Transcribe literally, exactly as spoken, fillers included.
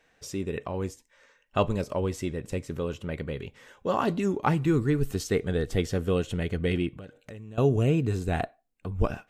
See that it always, helping us always see that it takes a village to make a baby. Well, I do, I do agree with the statement that it takes a village to make a baby, but in no way does that, what,